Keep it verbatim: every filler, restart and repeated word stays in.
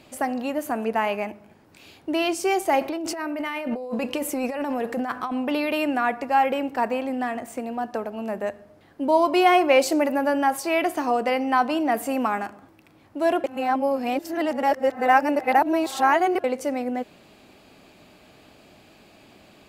സംഗീത സംവിധായകൻ. ദേശീയ സൈക്ലിംഗ് ചാമ്പ്യനായ ബോബിക്ക് സ്വീകരണമൊരുക്കുന്ന അമ്പിളിയുടെയും നാട്ടുകാരുടെയും കഥയിൽ നിന്നാണ് സിനിമ തുടങ്ങുന്നത്. ബോബിയായി വേഷമിടുന്നത് നസ്രിയയുടെ സഹോദരൻ നവീൻ നസീമാണ്. വെറും വെളിച്ചമേകുന്ന